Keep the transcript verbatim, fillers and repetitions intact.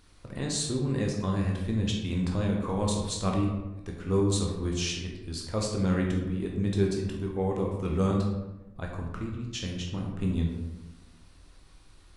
As soon as I had finished the entire course of study, at the close of which it is customary to be admitted into the order of the learned, I completely changed my opinion.